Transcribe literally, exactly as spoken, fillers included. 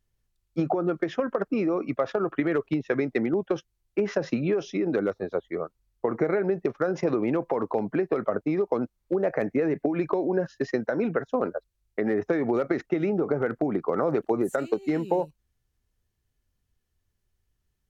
Y cuando empezó el partido y pasaron los primeros quince a veinte minutos, esa siguió siendo la sensación, porque realmente Francia dominó por completo el partido con una cantidad de público, unas sesenta mil personas en el estadio de Budapest. Qué lindo que es ver público, ¿no? Después de tanto sí. tiempo.